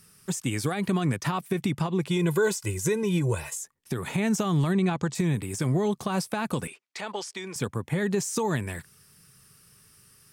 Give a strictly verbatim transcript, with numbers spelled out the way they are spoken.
University is ranked among the top fifty public universities in the U S Through hands-on learning opportunities and world-class faculty, Temple students are prepared to soar in their